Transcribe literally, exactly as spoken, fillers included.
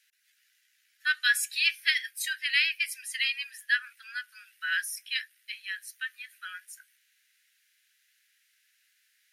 Tabbas كيف تشوثلي في تمسريني مزدغ نطمنا تنباسك هي اسبانيا فرنسا